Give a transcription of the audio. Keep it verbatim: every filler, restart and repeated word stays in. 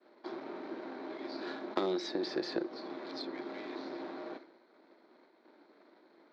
Ah, sì, sì, sì.